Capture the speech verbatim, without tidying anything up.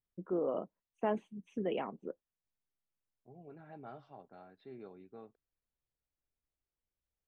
个三四次的样子。哦，那还蛮好的，这有一个